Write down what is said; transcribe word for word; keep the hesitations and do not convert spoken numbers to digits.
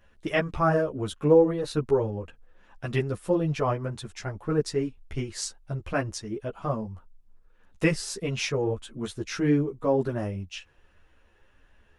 The empire was glorious abroad, and in the full enjoyment of tranquillity, peace, and plenty at home. This, in short, was the true golden age.